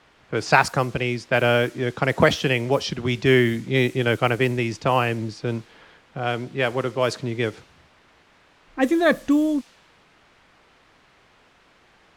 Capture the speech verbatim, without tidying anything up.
for SaaS companies that are you know, kind of questioning what should we do, you, you know, kind of in these times, and um, yeah, what advice can you give? I think there are two